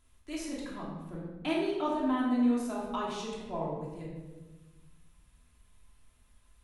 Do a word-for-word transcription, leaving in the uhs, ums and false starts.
This had come from any other man than yourself, I should quarrel with him.